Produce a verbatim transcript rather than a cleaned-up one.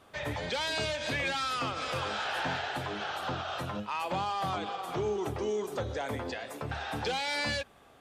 जय श्री राम आवाज दूर दूर तक जानी चाहिए। जय